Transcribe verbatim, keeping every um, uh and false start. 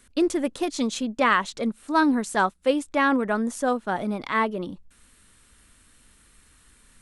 Into the kitchen she dashed and flung herself face downward on the sofa in an agony.